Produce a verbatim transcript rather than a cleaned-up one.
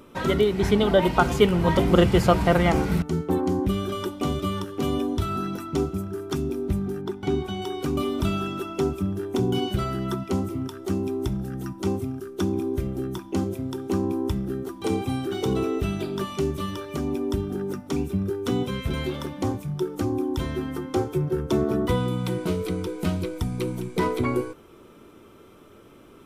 Jadi di sini udah divaksin untuk British Shorthair-nya.